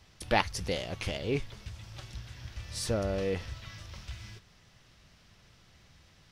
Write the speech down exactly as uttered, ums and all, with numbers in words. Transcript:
back to there. Okay. So